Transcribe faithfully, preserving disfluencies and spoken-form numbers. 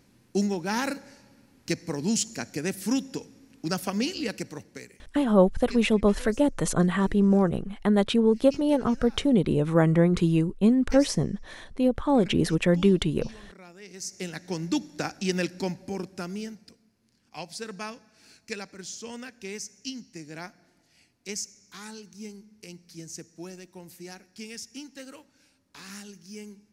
Un hogar que produzca, que dé fruto. Una familia que prospere. I hope that we shall both forget this unhappy morning, and that you will give me an opportunity of rendering to you, in person, the apologies which are due to you. En la conducta y en el comportamiento. Ha observado que la persona que es íntegra es alguien en quien se puede confiar. ¿Quién es íntegro? Alguien